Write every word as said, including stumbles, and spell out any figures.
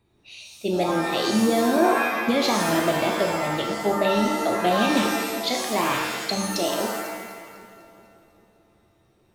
Thì mình hãy nhớ nhớ rằng là mình đã từng là những cô bé, cậu bé này rất là trong trẻo,